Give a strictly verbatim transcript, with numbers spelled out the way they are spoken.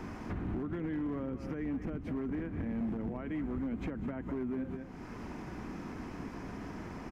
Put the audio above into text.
We're going to uh, stay in touch with you, and uh, Whitey, we're going to check back with you